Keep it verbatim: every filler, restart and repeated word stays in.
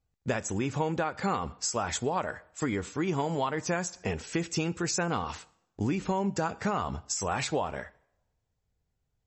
That's leafhome.com slash water for your free home water test and fifteen percent off. leafhome.com slash water.